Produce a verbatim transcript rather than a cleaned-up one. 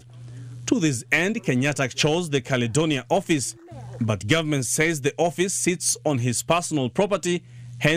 To this end, Kenyatta chose the Caledonia office, but government says the office sits on his personal property